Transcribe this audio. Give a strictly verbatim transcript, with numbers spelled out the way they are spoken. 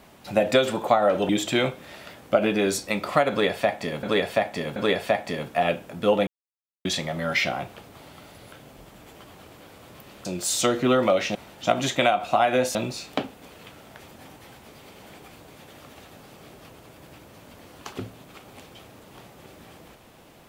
that does require a little use to, but it is incredibly effective, effective, effective at building and producing a mirror shine. In circular motion. So I'm just going to apply this and